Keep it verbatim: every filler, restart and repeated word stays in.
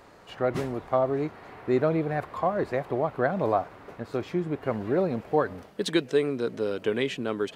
struggling with poverty. They don't even have cars. They have to walk around a lot. And so shoes become really important. It's a good thing that the donation numbers